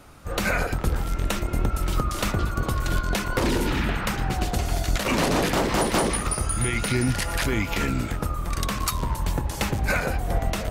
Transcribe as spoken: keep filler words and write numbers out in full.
Making bacon.